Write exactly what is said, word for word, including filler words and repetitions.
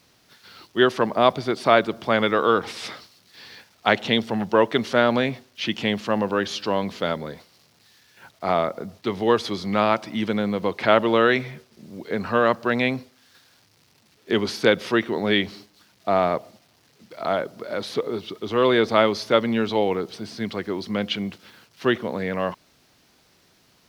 We are from opposite sides of planet Earth. I came from a broken family. She came from a very strong family. Uh, divorce was not even in the vocabulary in her upbringing. It was said frequently. Uh, I, as, as early as I was seven years old, it, it seems like it was mentioned frequently in our